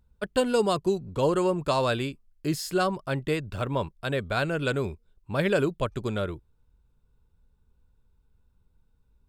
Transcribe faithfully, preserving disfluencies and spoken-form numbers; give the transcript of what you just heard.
చట్టంలో మాకు గౌరవం కావాలి, ఇస్లాం అంటే ధర్మం అనే బ్యానర్లను మహిళలు పట్టుకున్నారు.